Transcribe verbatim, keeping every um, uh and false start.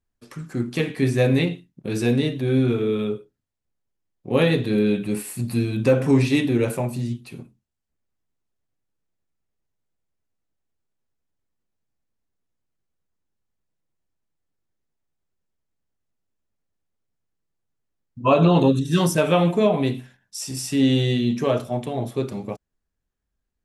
plus que quelques années, euh, années de, euh, ouais, de, de, f- de- d'apogée de la forme physique, tu vois. Bah non, dans dix ans, ça va encore, mais c'est, c'est, tu vois, à trente ans, en soi, t'es encore